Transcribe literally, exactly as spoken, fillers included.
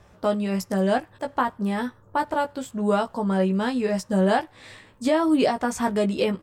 ton U S dollar, tepatnya empat ratus dua koma lima U S dollar, jauh di atas harga di M